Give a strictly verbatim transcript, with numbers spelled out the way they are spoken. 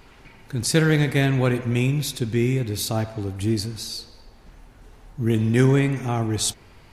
Considering again what it means to be a disciple of Jesus, renewing our response